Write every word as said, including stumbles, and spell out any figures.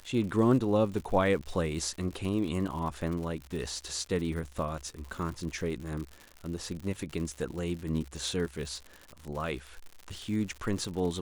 She had grown to love the quiet place and came in often like this to steady her thoughts and concentrate them on the significance that lay beneath the surface of life, the huge principles